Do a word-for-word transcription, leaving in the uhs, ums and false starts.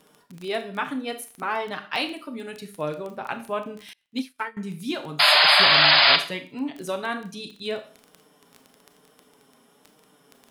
wir, wir machen jetzt mal eine eigene Community-Folge und beantworten nicht Fragen, die wir uns füreinander ausdenken, sondern die ihr